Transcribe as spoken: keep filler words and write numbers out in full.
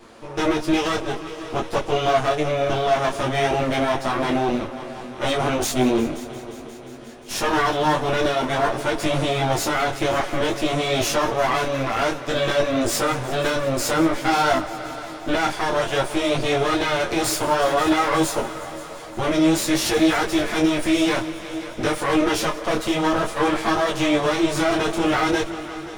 قدمت لغد واتقوا الله إن الله خبير بما تعملون. أيها المسلمون، شرع الله لنا برأفته وسعة رحمته شرعا عدلا سهلا سمحا لا حرج فيه ولا إسر ولا عسر. ومن يسر الشريعة الحنيفية دفع المشقة ورفع الحرج وإزالة العنت